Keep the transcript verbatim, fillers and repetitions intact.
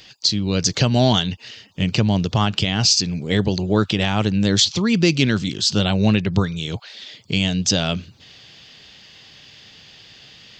to uh, to come on and come on the podcast, and we're able to work it out. And there's three big interviews that I wanted to bring you. And uh,